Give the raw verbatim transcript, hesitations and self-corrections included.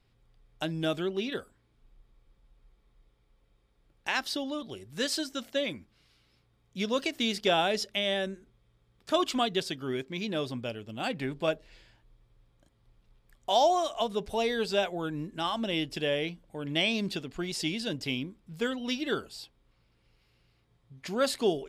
another leader. Absolutely. This is the thing. You look at these guys, and Coach might disagree with me. He knows them better than I do, but all of the players that were nominated today or named to the preseason team, they're leaders. Driscoll